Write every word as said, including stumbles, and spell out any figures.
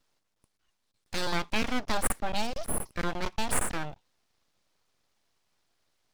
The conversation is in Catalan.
A la terra dels conills, el mateix sol.